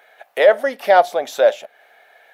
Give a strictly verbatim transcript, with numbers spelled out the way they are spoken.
Every counseling session